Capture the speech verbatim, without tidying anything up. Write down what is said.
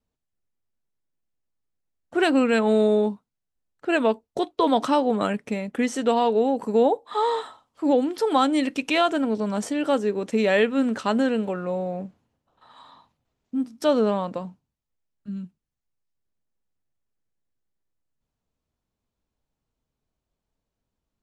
그래, 그래, 어. 그래, 막 꽃도 막 하고 막 이렇게 글씨도 하고 그거? 그거 엄청 많이 이렇게 깨야 되는 거잖아. 실 가지고 되게 얇은 가늘은 걸로. 진짜 대단하다. 음.